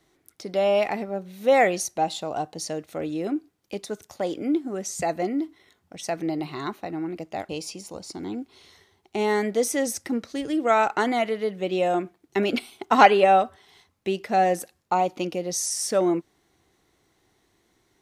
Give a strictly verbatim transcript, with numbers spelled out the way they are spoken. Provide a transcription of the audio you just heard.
Today I have a very special episode for you. It's with Clayton, who is seven or seven and a half. I don't want to get that in case he's listening. And this is completely raw, unedited video, I mean audio, because I think it is so important.